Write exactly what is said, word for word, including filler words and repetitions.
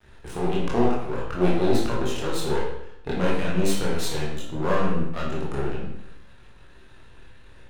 Before the important work legally is published elsewhere, that make our newspaper standards groan under the burden.